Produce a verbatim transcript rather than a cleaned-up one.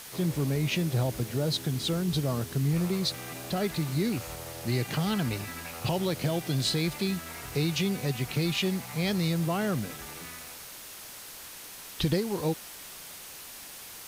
Information to help address concerns in our communities tied to youth, the economy, public health and safety, aging, education, and the environment. Today we're open